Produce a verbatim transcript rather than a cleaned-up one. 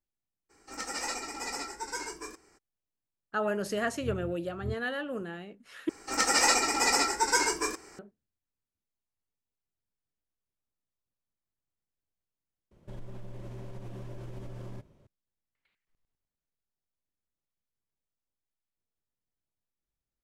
Ah, bueno, si es así, yo me voy ya mañana a la luna, ¿eh?